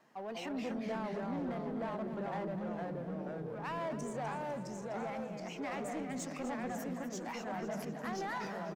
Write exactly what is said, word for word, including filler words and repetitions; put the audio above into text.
والحمد لله والمنة لله رب العالمين. وعاجزة يعني احنا عاجزين عن شكر ربنا في كل الأحوال، لكن أنا